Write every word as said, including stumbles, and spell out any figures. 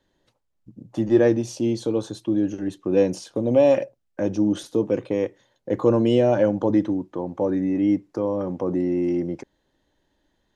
Ti direi di sì solo se studio giurisprudenza. Secondo me è giusto perché economia è un po' di tutto, un po' di diritto, è un po' di